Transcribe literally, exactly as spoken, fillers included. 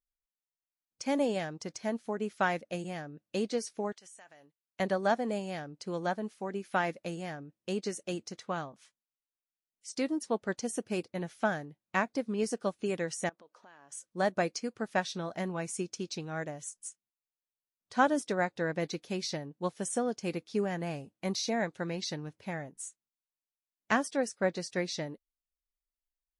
ten A M to ten forty-five A M, ages four to seven, and eleven A M to eleven forty-five A M, ages eight to twelve. Students will participate in a fun, active musical theater sample class led by two professional N Y C teaching artists. Tata's Director of Education will facilitate a Q and A and share information with parents. Asterisk registration